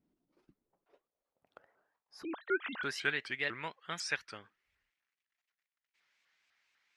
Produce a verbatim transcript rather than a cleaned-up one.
Son statut social est également incertain.